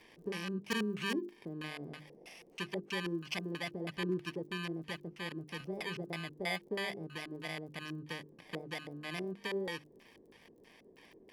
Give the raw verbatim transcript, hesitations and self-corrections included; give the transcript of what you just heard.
in Tunisie, se sappiamo diciamo legate alla politica, quindi è una piattaforma che già è ben aperta e abbiamo veramente serve ben venuto.